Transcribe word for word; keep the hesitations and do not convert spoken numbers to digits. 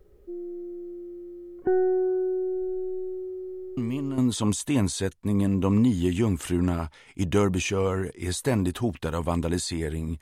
Minnen som stensättningen De nio jungfrurna i Derbyshire är ständigt hotade av vandalisering